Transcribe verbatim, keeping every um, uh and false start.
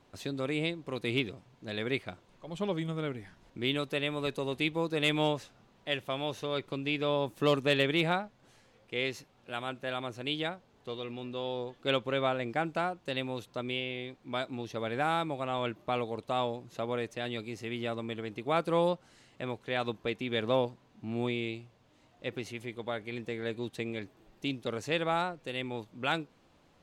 Nación de origen protegido, de Lebrija. ¿Cómo son los vinos de Lebrija? Vinos tenemos de todo tipo, tenemos el famoso escondido Flor de Lebrija, que es la amante de la manzanilla, todo el mundo que lo prueba le encanta. Tenemos también mucha variedad, hemos ganado el palo cortado sabor este año aquí en Sevilla dos mil veinticuatro, hemos creado un Petit Verdot muy específico para el cliente que le guste en el tinto reserva, tenemos blanco,